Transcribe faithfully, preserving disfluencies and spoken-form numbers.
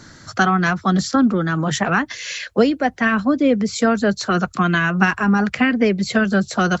دختران افغانستان رونما شود و این به تعهد بسیار زیاد صادقانه و عملکرد بسیار زیاد صادق